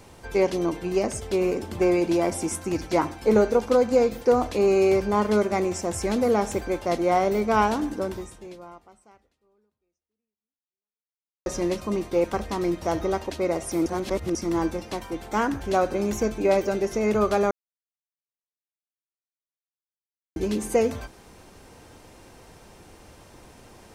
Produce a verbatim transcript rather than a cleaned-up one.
Tecnoguías que debería existir ya. El otro proyecto es la reorganización de la Secretaría Delegada, donde se va a pasar todo lo que es del Comité Departamental de la Cooperación Transregional del Caquetá. La otra iniciativa es donde se deroga la dieciséis